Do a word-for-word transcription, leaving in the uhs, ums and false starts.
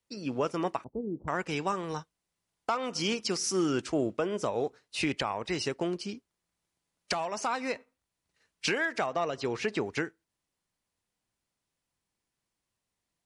咦，我怎么把这一块给忘了？当即就四处奔走去找这些公鸡，找了仨月，只找到了九十九只。